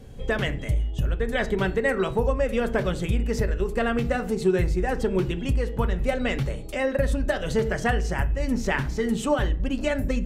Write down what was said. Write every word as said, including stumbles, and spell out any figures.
Exactamente. Solo tendrás que mantenerlo a fuego medio hasta conseguir que se reduzca a la mitad y su densidad se multiplique exponencialmente. El resultado es esta salsa densa, sensual, brillante y